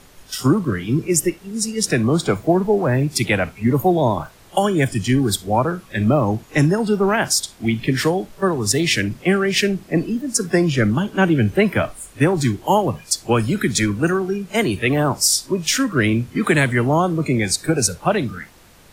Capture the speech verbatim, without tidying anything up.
TruGreen is the easiest and most affordable way to get a beautiful lawn. All you have to do is water and mow, and they'll do the rest. Weed control, fertilization, aeration, and even some things you might not even think of. They'll do all of it, while you could do literally anything else. With TruGreen, you can have your lawn looking as good as a putting green.